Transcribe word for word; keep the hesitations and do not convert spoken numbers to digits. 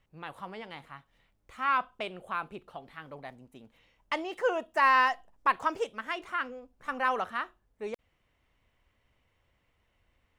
หมายความว่ายังไงคะถ้าเป็นความผิดของทางโรงแรมจริงๆอันนี้คือจะปัดความผิดมาให้ทางทางเราเหรอคะ